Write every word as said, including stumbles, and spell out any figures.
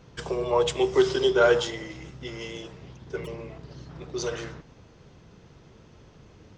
como uma ótima oportunidade e, e também inclusão de